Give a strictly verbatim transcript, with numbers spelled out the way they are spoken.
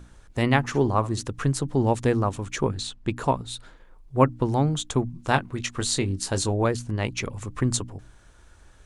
Their natural love is the principle of their love of choice, because what belongs to that which precedes has always the nature of a principle.